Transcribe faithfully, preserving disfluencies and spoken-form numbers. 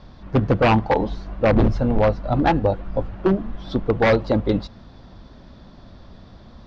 With the Broncos, Robinson was a member of two Super Bowl championships.